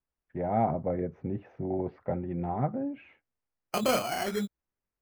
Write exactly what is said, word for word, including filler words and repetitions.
Ja, aber jetzt nicht so skandinavisch. Aber, äh,